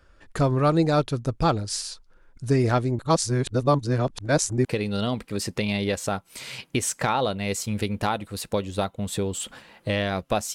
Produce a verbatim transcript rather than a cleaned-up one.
come running out of the palace. They having querendo ou não, porque você tem aí essa escala, né, esse inventário que você pode usar com seus é, pacientes.